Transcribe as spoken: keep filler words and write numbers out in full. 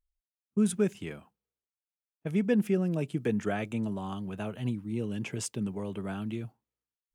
Who's with you? Have you been feeling like you've been dragging along without any real interest in the world around you?